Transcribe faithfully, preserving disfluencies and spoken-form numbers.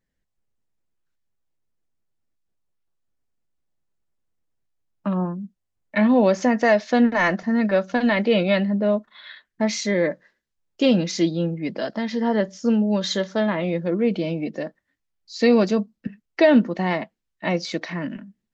嗯，然后我现在在芬兰，它那个芬兰电影院，它都它是电影是英语的，但是它的字幕是芬兰语和瑞典语的，所以我就更不太爱去看了。